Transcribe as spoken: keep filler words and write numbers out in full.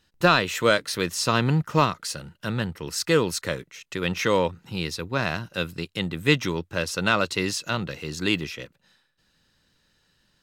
Dyche works with Simon Clarkson, a mental skills coach, to ensure he is aware of the individual personalities under his leadership.